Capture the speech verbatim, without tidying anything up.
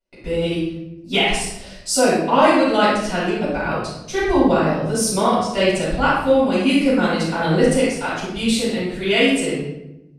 B. Yes. So I would like to tell you about Triple Whale, the smart data platform where you can manage analytics, attribution and creating